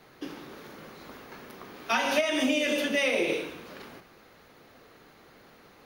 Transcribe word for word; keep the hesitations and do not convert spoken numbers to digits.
I came here today